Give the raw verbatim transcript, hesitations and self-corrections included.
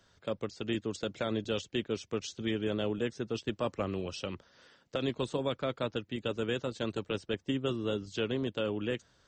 ka përsëritur se plani gjashtë pikësh për shtrirjen e Euleksit është i papranueshëm. Tani Kosova ka katër pikat e veta që janë të perspektivës dhe zgjerimit të Euleksit.